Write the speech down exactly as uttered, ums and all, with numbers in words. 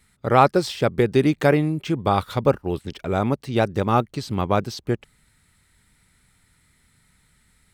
راتس شب بیدٲری کرٕنۍ چھِ باخبر روزنٕچ علامت یا دٮ۪ماغ کِس موادس پٮ۪ٹھ